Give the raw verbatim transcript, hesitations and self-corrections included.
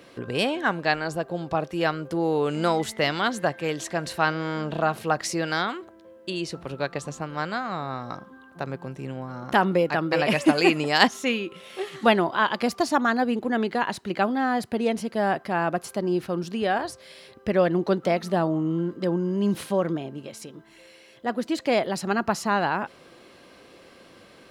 Bé, amb ganes de compartir amb tu nous temes, d'aquells que ens fan reflexionar, i suposo que aquesta setmana també continua també, també. en aquesta línia. Sí. Bueno, aquesta setmana vinc una mica a explicar una experiència que, que vaig tenir fa uns dies, però en un context d'un, d'un informe, diguéssim. La qüestió és que la setmana passada